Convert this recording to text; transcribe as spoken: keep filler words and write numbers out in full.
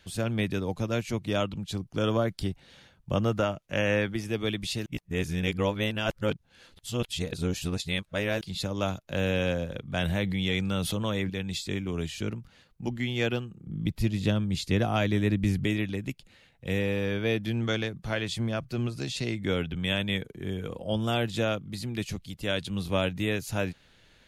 Sosyal medyada o kadar çok yardımcılıkları var ki bana da e, biz de böyle bir şey inşallah e, ben her gün yayından sonra o evlerin işleriyle uğraşıyorum. Bugün yarın bitireceğim işleri, aileleri biz belirledik e, ve dün böyle paylaşım yaptığımızda şey gördüm, yani e, onlarca bizim de çok ihtiyacımız var diye sadece